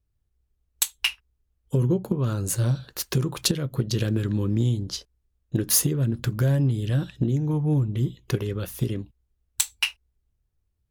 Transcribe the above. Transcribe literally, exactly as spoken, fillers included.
Orw'okubanza titurikukira kugira mirimo mingi, nitusiiba nitugaaniira ninga obundi tureeba firimu.